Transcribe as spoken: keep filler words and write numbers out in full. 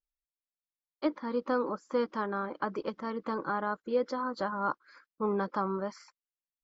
އެތަރިތައް އޮއްސޭ ތަނާއި އަދި އެތަރިތައް އަރާ ފިޔަޖަހަޖަހާ ހުންނަތަންވެސް